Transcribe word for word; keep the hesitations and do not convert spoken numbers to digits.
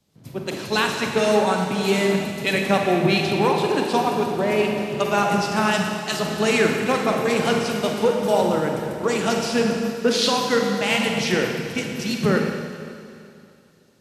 With the Classico on B N in a couple weeks. We're also going to talk with Ray about his time as a player. We talk about Ray Hudson, the footballer, and Ray Hudson, the soccer manager. Get deeper